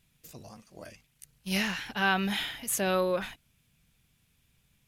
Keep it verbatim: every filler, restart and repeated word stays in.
along the way? Yeah. Um, so